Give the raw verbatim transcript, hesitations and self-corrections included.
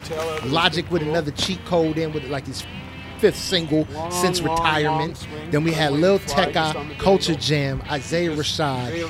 Logic with another cheat code in with like his fifth single long, since long, retirement. Long then we had Lil Tecca, Culture Jam, Isaiah Rashad,